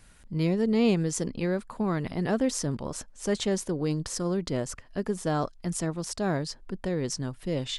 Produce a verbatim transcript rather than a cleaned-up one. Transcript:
Near the name is an ear of corn and other symbols, such as the winged solar disk, a gazelle, and several stars, but there is no fish.